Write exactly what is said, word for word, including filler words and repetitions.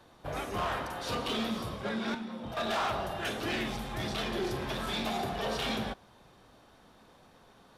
So please, believe, allow, and please, these niggas, these, those